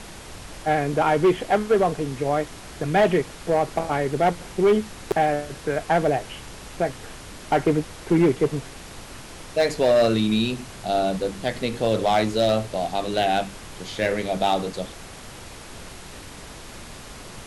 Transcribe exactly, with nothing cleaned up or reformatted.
And I wish everyone can enjoy the magic brought by the Web three and the Avalanche. Thanks. I give it to you, James. Thanks for Lini, uh, the technical advisor for our lab, for sharing about the